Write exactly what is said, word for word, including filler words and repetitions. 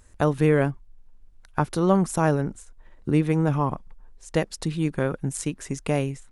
Elvira, after long silence, leaving the harp, steps to Hugo and seeks his gaze.